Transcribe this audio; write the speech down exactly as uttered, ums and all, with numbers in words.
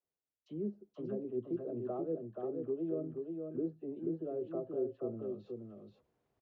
Dies und seine Kritik an David Ben-Gurion löste in Israel scharfe Reaktionen aus.